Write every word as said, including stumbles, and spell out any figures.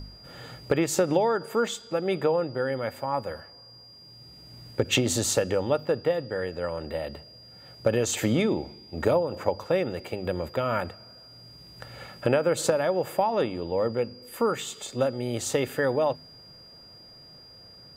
But he said, Lord, first let me go and bury my father. But Jesus said to him, let the dead bury their own dead. But as for you, go and proclaim the kingdom of God. Another said, I will follow you, Lord, but first let me say farewell